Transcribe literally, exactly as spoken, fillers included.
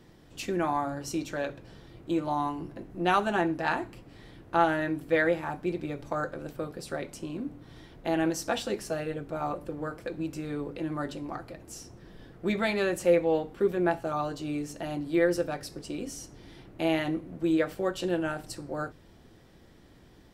Chunar, C-Trip, Elong. Now that I'm back, I'm very happy to be a part of the Focusrite team, and I'm especially excited about the work that we do in emerging markets. We bring to the table proven methodologies and years of expertise, and we are fortunate enough to work